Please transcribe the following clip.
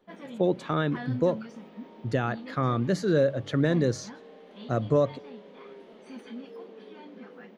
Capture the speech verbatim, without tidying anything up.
full time book dot com. This is a, a tremendous uh, book.